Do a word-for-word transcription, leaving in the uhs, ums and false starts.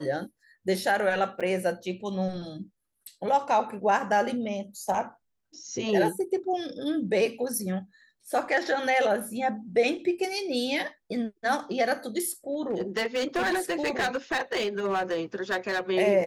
deixaram ela presa, tipo, num um local que guarda alimentos, sabe? Era Sim. assim, tipo um, um becozinho. Só que a janelazinha é bem pequenininha e, não, e era tudo escuro, Devia então tudo ela ter escuro. ficado fedendo lá dentro, já que era bem